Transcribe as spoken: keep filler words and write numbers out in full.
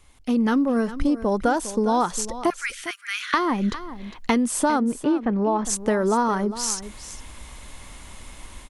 A number of people thus lost everything they had, and some even lost their lives.